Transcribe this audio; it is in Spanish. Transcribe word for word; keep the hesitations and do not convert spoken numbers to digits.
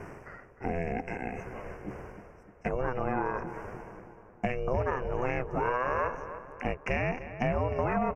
eh, eh, en una nueva, en una nueva, ¿eh, qué? En un nuevo